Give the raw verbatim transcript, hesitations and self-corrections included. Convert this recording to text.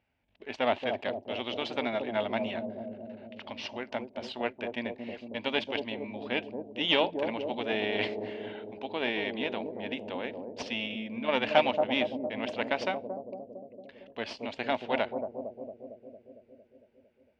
Estaba cerca. Los otros dos están en Ale en Alemania. Con suerte, tanta suerte tienen. Entonces, pues mi mujer y yo tenemos un poco de un poco de miedo, miedito, ¿eh? Si no la dejamos vivir en nuestra casa, pues nos dejan fuera.